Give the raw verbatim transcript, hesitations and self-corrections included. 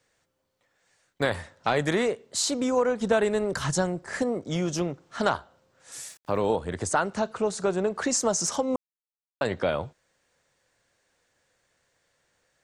네, 아이들이 십이월을 기다리는 가장 큰 이유 중 하나, 바로 이렇게 산타클로스가 주는 크리스마스 선물 아닐까요?